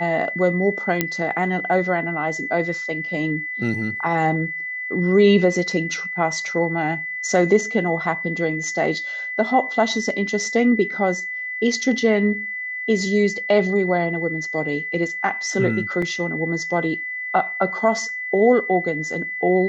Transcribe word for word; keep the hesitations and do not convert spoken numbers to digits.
uh, we're more prone to anal- overanalyzing, overthinking, mm-hmm. um, revisiting tr- past trauma. So this can all happen during the stage. The hot flushes are interesting because estrogen is used everywhere in a woman's body. It is absolutely mm. crucial in a woman's body uh, across all organs and all